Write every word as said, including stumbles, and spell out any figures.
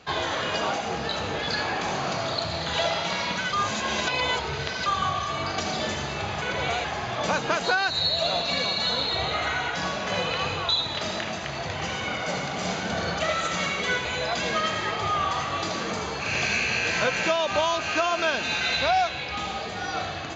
Pass, pass, pass! Let's go, ball's coming! Go.